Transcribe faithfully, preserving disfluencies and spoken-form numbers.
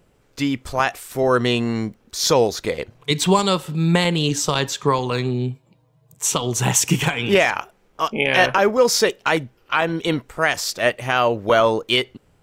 platforming Souls game. It's one of many side-scrolling Souls-esque games. Yeah. Uh, yeah. And I will say, I, I'm impressed at how well it